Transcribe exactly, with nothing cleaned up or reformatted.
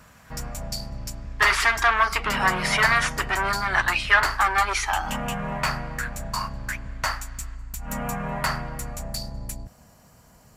Presenta múltiples variaciones dependiendo de la región analizada.